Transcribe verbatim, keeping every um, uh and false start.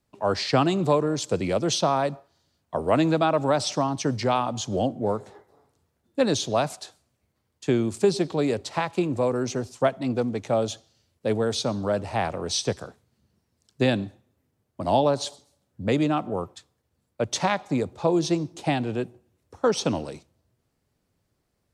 are shunning voters for the other side, are running them out of restaurants or jobs, won't work. Then it's left to physically attacking voters or threatening them because they wear some red hat or a sticker. Then, when all that's maybe not worked, attack the opposing candidate personally.